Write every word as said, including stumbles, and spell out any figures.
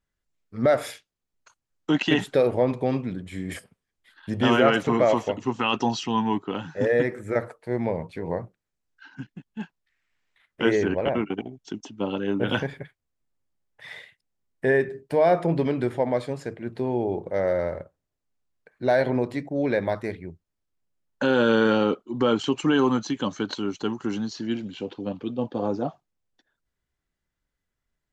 Maf, est-ce que tu Ok. te rends compte du, du Ah ouais, ouais, il désastre faut, faut, fa- parfois? faut faire attention aux mots, quoi. Exactement, tu vois. Ouais, Et c'est rigolo, voilà. le- ce petit parallèle. Et toi, ton domaine de formation, c'est plutôt euh, l'aéronautique ou les matériaux? Euh, bah, surtout l'aéronautique, en fait. Je t'avoue que le génie civil, je me suis retrouvé un peu dedans par hasard.